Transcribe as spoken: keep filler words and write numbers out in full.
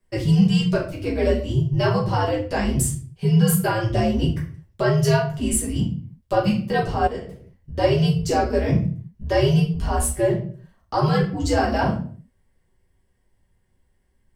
ಹಿಂದಿ ಪತ್ರಿಕೆಗಳಲ್ಲಿ ನವಭಾರತ್ ಟೈಮ್ಸ್, ಹಿಂದೂಸ್ತಾನ್ ದೈನಿಕ್, ಪಂಜಾಬ್ ಕೇಸರಿ, ಪವಿತ್ರ ಭಾರತ್, ದೈನಿಕ್ ಜಾಗರಣ್, ದೈನಿಕ್ ಭಾಸ್ಕರ್, ಅಮರ್ ಉಜಾಲಾ,